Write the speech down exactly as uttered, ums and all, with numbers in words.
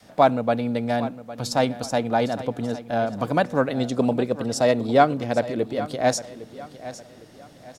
berbanding dengan pesaing-pesaing lain ataupun penyelesaian, uh, bagaimana produk ini juga memberikan penyelesaian yang dihadapi oleh P M K S.